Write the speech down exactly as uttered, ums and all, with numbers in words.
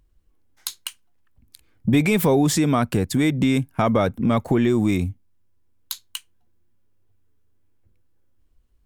Begin for Wuse Market wey dey Herbert Makole Way.